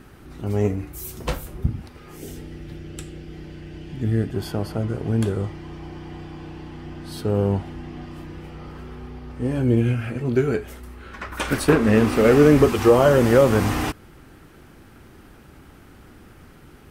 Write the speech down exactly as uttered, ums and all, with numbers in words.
I mean, you can hear it just outside that window. So, yeah, I mean, it'll do it. That's it, man. So everything but the dryer and the oven